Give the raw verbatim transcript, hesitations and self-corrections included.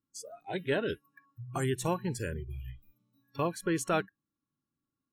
So I get it. Are you talking to anybody? Talkspace dot com